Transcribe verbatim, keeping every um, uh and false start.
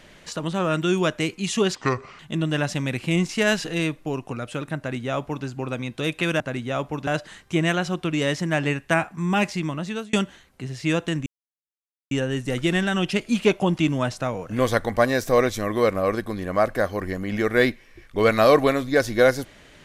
Estamos hablando de Ubaté y Suezca, en donde las emergencias eh, por colapso de alcantarillado, por desbordamiento de quebrantarillado, por detrás, tiene a las autoridades en alerta máxima, una situación que se ha sido atendida desde ayer en la noche y que continúa hasta ahora. Nos acompaña a esta hora el señor gobernador de Cundinamarca, Jorge Emilio Rey. Gobernador, buenos días y gracias